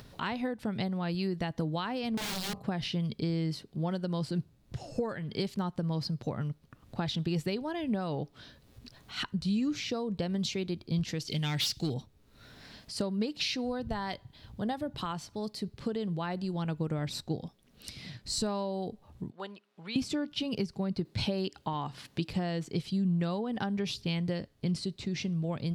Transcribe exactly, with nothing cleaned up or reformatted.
I heard from N Y U that the why N Y U question is one of the most important, if not the most important question, because they want to know, how, do you show demonstrated interest in our school? So make sure that whenever possible to put in, why do you want to go to our school? So when researching is going to pay off, because if you know and understand the institution more in